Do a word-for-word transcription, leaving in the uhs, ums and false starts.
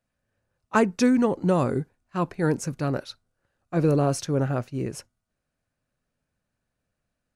I do not know how parents have done it over the last two and a half years.